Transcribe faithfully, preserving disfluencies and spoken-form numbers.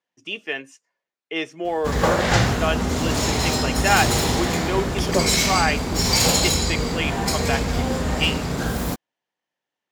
defense is more studs, splits, and things like that, which you know he's going to try to get the big play to come back to the game.